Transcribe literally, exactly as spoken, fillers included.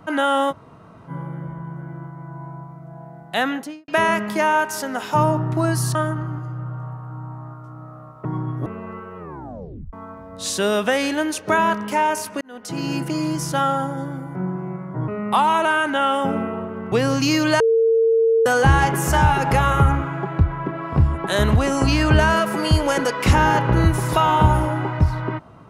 No. Empty backyards and the hope was sun. Surveillance broadcasts with no T Vs on. All I know, will you love the lights are gone? And will you love me when the curtain falls?